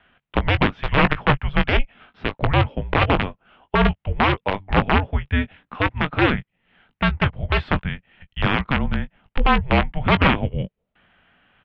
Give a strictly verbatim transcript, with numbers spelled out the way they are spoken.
তুমি বাছি লোৱা বিষয়টো যদি চাকৰিৰ সম্ভাৱনা আৰু তোমাৰ আগ্ৰহৰ সৈতে খাপ নাখায়, তেন্তে ভৱিষ্যতে ইয়াৰ কাৰণে তোমাৰ মনটোহে বেয়া হ'ব।